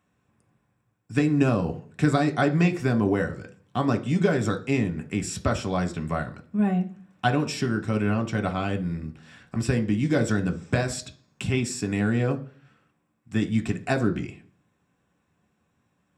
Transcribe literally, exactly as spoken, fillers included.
they know, because I, I make them aware of it. I'm like, you guys are in a specialized environment. Right. I don't sugarcoat it. I don't try to hide. And I'm saying, but you guys are in the best case scenario that you could ever be.